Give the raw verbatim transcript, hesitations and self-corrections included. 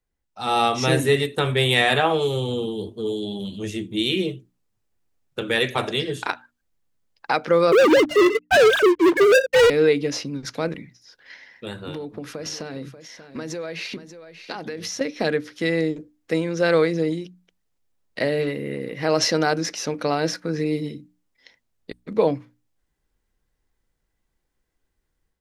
Ah, mas Sim. ele também era um, um, um gibi, também era em quadrinhos. A, a provavelmente eu leio assim nos quadrinhos. Aham. Vou confessar aí. Mas eu acho que. Ah, deve ser, cara, porque tem uns heróis aí é, relacionados que são clássicos e. Bom,